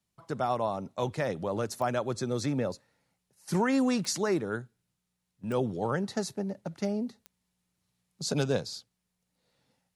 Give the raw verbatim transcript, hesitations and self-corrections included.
about on, okay, well, let's find out what's in those emails. Three weeks later, no warrant has been obtained. Listen to this.